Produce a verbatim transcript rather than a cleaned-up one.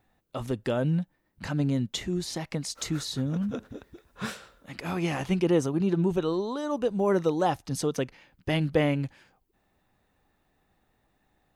of the gun coming in two seconds too soon. Like, oh yeah, I think it is. Like, we need to move it a little bit more to the left. And so it's like bang, bang,